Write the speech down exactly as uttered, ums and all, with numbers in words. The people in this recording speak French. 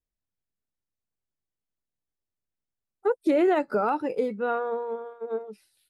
Ok, d'accord. Et ben,